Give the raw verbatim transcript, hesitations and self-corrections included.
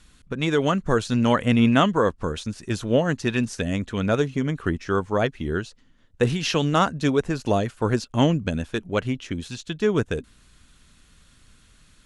But neither one person nor any number of persons is warranted in saying to another human creature of ripe years that he shall not do with his life for his own benefit what he chooses to do with it.